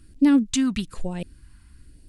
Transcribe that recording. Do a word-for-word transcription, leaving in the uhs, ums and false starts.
Now do be quiet.